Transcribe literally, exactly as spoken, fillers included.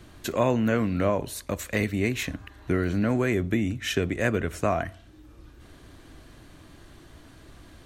To all known laws of aviation, there is no way a bee shall be able to fly.